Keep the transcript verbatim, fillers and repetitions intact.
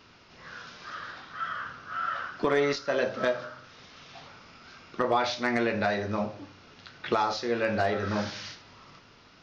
കുറേ സ്ഥലത്ത് പ്രഭാഷണങ്ങൾ ഉണ്ടായിരുന്നു, ക്ലാസ്സുകൾ ഉണ്ടായിരുന്നു.